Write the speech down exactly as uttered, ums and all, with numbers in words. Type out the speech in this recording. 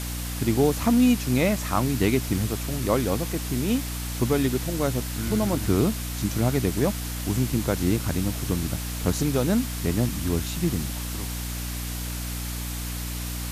그리고 삼 위 중에 사 위 네 개 팀 해서 총 열여섯 개 팀이 조별리그 통과해서 음. 토너먼트 진출하게 되고요. 우승팀까지 가리는 구조입니다. 결승전은 내년 이월 십일입니다.